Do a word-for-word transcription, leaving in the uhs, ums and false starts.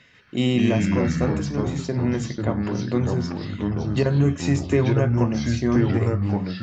y las y las constantes no constantes existen no en ese existen en campo. ese Entonces campo. ya Entonces no existe ya una no existe conexión de una conexión